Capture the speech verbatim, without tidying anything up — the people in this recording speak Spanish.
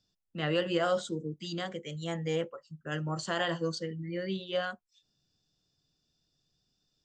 Me había olvidado su rutina que tenían de, por ejemplo, almorzar a las doce del mediodía.